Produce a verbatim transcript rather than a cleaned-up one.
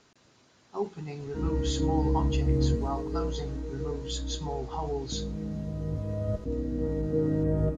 Opening removes small objects, while closing removes small holes.